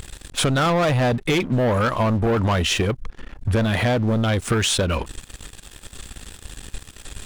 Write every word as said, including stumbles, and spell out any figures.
So now I had eight more on board my ship than I had when I first set out.